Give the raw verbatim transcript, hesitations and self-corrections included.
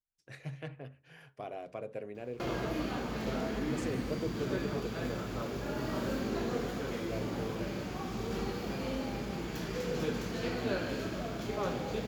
para, para terminar el juego. Ah, no sé, ¿cuánto, cuánto tiempo te falta? Dale, dale.